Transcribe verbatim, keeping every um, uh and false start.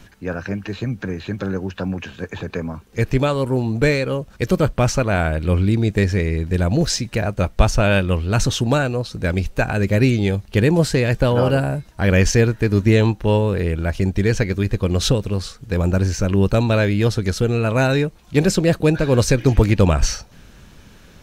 y a la gente siempre siempre le gusta mucho ese, ese tema. Estimado rumbero, esto traspasa la, los límites eh, de la música, traspasa los lazos humanos, de amistad, de cariño. Queremos eh, a esta hora claro. agradecerte tu tiempo, eh, la gentileza que tuviste con nosotros, de mandar ese saludo tan maravilloso que suena en la radio, y en resumidas cuentas conocerte un poquito más.